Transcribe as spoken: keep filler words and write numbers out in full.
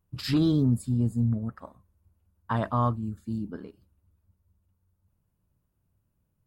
dreams he is immortal, I argue feebly.